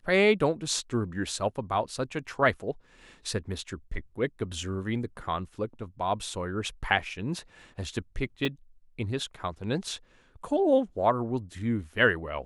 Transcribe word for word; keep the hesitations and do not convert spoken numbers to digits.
"Pray don't disturb yourself about such a trifle," said Mister Pickwick, observing the conflict of Bob Sawyer's passions as depicted in his countenance. "Cold water will do very well.